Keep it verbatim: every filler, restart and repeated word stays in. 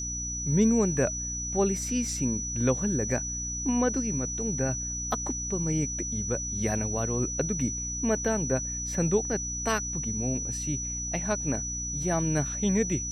ꯃꯤꯉꯣꯟꯗ ꯄꯣꯂꯤꯁꯤꯁꯤꯡ ꯂꯧꯍꯜꯂꯒ ꯃꯗꯨꯒꯤ ꯃꯇꯨꯡꯗ ꯑꯀꯨꯞꯄ ꯃꯌꯦꯛꯇ ꯏꯕ ꯌꯥꯅꯋꯥꯔꯣꯜ ꯑꯗꯨꯒꯤ ꯃꯇꯥꯡꯗ ꯁꯟꯗꯣꯛꯅ ꯇꯥꯛꯄꯒꯤ ꯃꯋꯣꯡ ꯑꯁꯤ ꯑꯩꯍꯥꯛꯅ ꯌꯥꯝꯅ ꯍꯩꯅꯗꯦ ꯫